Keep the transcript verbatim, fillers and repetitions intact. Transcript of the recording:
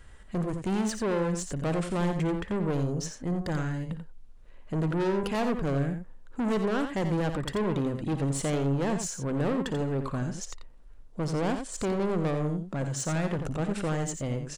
And with these words the butterfly drooped her wings and died, and the green caterpillar, who had not had the opportunity of even saying yes or no to the request, was left standing alone by the side of the butterfly's eggs